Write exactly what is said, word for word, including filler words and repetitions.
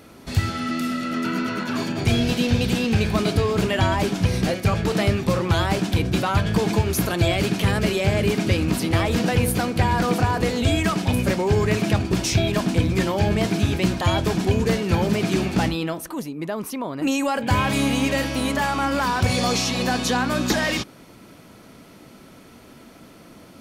Dimmi, dimmi, dimmi quando tornerai, è troppo tempo ormai che bivacco con stranieri, camerieri e benzinai. Il barista è un caro fratellino, offre pure il cappuccino e il mio nome è diventato pure il nome di un panino. Scusi, mi dà un Simone? Mi guardavi divertita ma alla prima uscita già non c'eri